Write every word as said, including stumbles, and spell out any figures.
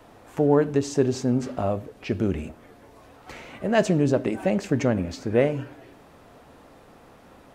for the citizens of Djibouti. And that's our news update. Thanks for joining us today.